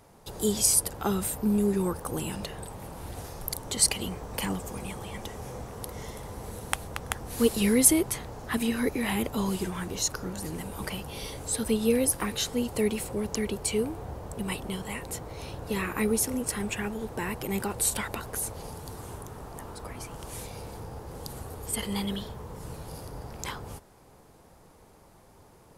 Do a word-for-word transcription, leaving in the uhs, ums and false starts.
East of New York land. Just kidding, California land. What year is it? Have you hurt your head? Oh, you don't have your screws in them. Okay, so the year is actually thirty-four thirty-two. You might know that. Yeah, I recently time traveled back and I got Starbucks. That was crazy. Is that an enemy?